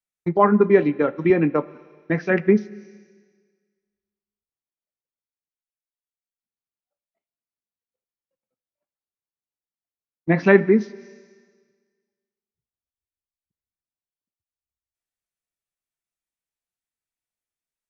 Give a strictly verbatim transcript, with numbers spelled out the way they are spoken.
Important to be a leader, to be an entrepreneur. Next slide, please. Next slide, please.